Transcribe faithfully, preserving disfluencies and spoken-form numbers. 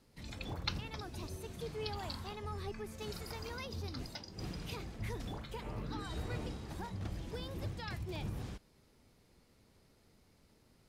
Animal test sixty-three oh eight. Animal hypostasis emulations. Wings of darkness.